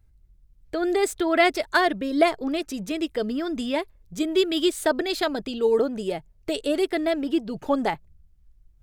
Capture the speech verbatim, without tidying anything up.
तुं'दे स्टोरै च हर बेल्लै उ'नें चीजें दी कमी होंदी ऐ जिं'दी मिगी सभनें शा मती लोड़ होंदी ऐ ते एह्दे कन्नै मिगी दुख होंदा ऐ।